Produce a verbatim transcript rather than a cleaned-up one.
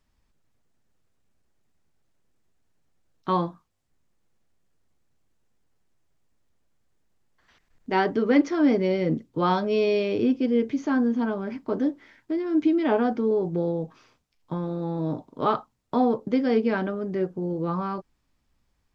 어, 나도 맨 처음에는 왕의 일기를 필사하는 사람을 했거든. 왜냐면 비밀 알아도 뭐, 어, 와, 어, 내가 얘기 안 하면 되고, 왕하고